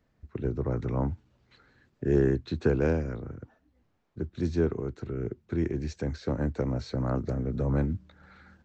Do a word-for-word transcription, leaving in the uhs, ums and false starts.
pour les droits de l'homme et tutélaire de plusieurs autres prix et distinctions internationales dans le domaine